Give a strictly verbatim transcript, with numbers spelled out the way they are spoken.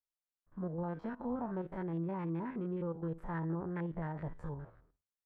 mũgwanja kũgũra maita na inyanya nĩ mĩrongo ĩtano na ithathatũ.